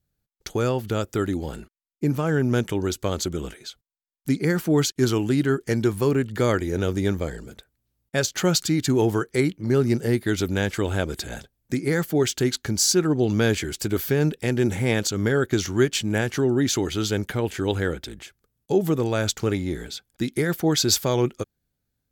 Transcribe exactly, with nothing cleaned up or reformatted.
twelve point thirty-one. Environmental Responsibilities. The Air Force is a leader and devoted guardian of the environment. As trustee to over eight million acres of natural habitat, the Air Force takes considerable measures to defend and enhance America's rich natural resources and cultural heritage. Over the last twenty years, the Air Force has followed a